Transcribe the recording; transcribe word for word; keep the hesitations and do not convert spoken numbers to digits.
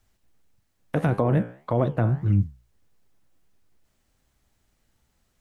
Chắc là có đấy, có bãi tắm. Ừ.